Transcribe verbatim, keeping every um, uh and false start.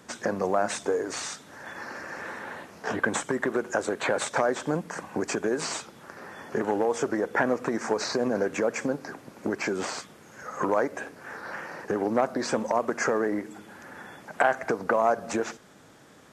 in the last days. You can speak of it as a chastisement, which it is. It will also be a penalty for sin and a judgment, which is right. It will not be some arbitrary act of God just